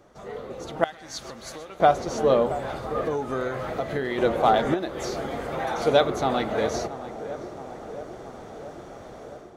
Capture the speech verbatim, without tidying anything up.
It's to practice from slow to fast to slow over a period of five minutes. So that would sound like this.